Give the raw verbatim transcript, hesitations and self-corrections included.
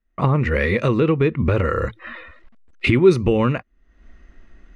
Andre a little bit better. He was born